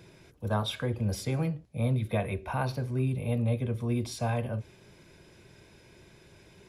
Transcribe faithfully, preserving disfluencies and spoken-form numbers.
without scraping the ceiling, and you've got a positive lead and negative lead side of